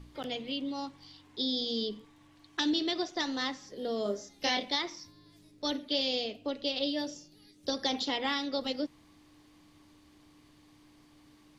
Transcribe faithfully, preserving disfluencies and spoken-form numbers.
con el ritmo, y a mí me gustan más los carcas porque, porque ellos tocan charango, me gusta